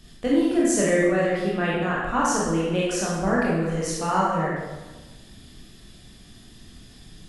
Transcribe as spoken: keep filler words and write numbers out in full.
Then he considered whether he might not possibly make some bargain with his father.